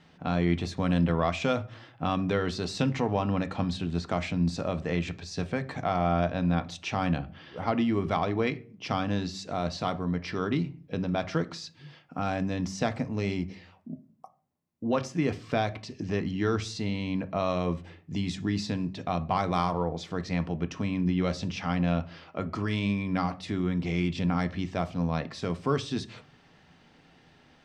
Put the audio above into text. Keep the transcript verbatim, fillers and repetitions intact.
Uh, you just went into Russia. Um, there's a central one when it comes to discussions of the Asia Pacific, uh, and that's China. How do you evaluate China's uh, cyber maturity in the metrics? Uh, and then secondly, what's the effect that you're seeing of these recent uh, bilaterals, for example, between the U S and China agreeing not to engage in I P theft and the like? So first is,